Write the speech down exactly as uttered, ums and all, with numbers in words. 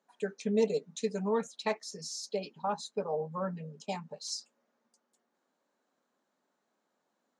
After committed to the North Texas State Hospital Vernon campus.